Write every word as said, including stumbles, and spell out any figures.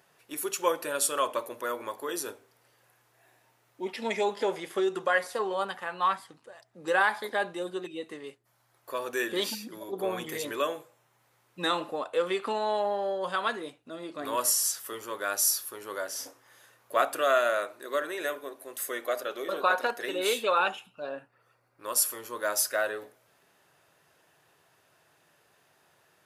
E futebol internacional, tu acompanha alguma coisa? O último jogo que eu vi foi o do Barcelona, cara. Nossa, graças a Deus eu liguei a T V. Qual deles? O, com o Inter de Milão? Não, com, eu vi com o Real Madrid. Não vi com o Inter. Nossa, foi um jogaço, foi um jogaço. quatro a... Eu agora nem lembro quanto foi, quatro a dois ou quatro a três? quatro a três, eu acho, cara. Nossa, foi um jogaço, cara. Eu...